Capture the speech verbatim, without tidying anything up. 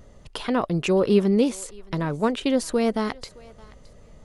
I cannot endure even this, and I want you to swear that